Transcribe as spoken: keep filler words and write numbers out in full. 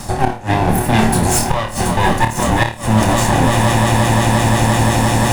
Moving the fleet as possible destination.